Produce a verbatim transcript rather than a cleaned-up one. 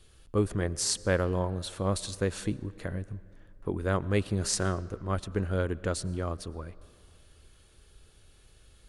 Both men sped along as fast as their feet would carry them, but without making a sound that might have been heard a dozen yards away.